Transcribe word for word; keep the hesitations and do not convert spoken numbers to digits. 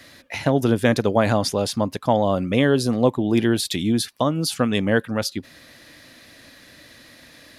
held an event at the White House last month to call on mayors and local leaders to use funds from the American Rescue